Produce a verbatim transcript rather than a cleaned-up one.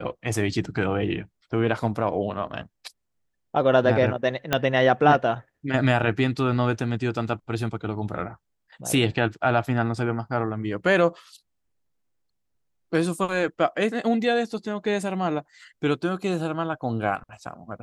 oh, ese bichito quedó bello. Te hubieras comprado uno, man. Acuérdate Me, que arre- no, ten- no tenía ya me, plata. me- me arrepiento de no haberte metido tanta presión para que lo comprara. Sí, es Vale. que al- a la final no salió más caro el envío, pero eso fue, pa- es- un día de estos tengo que desarmarla, pero tengo que desarmarla con ganas, esa mujer.